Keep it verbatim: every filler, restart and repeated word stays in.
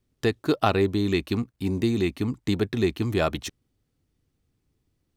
തെക്ക് അറേബ്യയിലേക്കും ഇന്ത്യയിലേക്കും ടിബറ്റിലേക്കും വ്യാപിച്ചു.